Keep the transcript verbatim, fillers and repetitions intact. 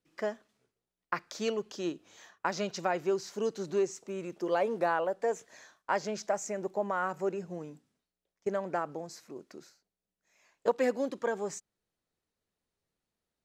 aquilo que a gente vai ver os frutos do Espírito lá em Gálatas, a gente está sendo como a árvore ruim, que não dá bons frutos. Eu pergunto para você,